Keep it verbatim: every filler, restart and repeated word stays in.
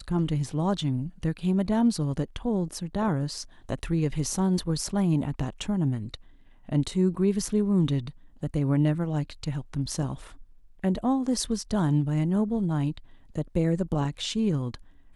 come to his lodging, there came a damsel that told Sir Darras that three of his sons were slain at that tournament, and two grievously wounded, that they were never like to help themselves. And all this was done by a noble knight that bare the black shield,